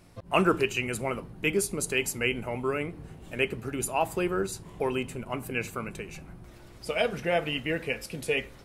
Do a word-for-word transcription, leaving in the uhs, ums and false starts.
Underpitching is one of the biggest mistakes made in homebrewing, and it can produce off flavors or lead to an unfinished fermentation. So average gravity beer kits can take